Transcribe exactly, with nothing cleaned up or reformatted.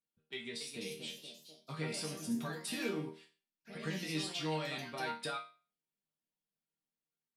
biggest stage. Okay, so in part two, Prim is joined by Doc